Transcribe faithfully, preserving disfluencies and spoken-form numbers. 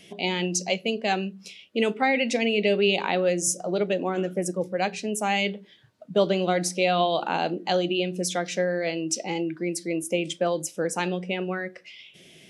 And I think, um, you know, prior to joining Adobe, I was a little bit more on the physical production side, building large-scale um, L E D infrastructure and, and green screen stage builds for simulcam work.